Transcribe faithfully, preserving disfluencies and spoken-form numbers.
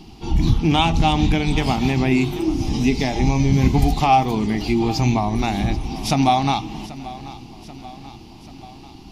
ना काम करने के बहाने भाई ये कह रही मम्मी मेरे को बुखार होने की वो संभावना है संभावना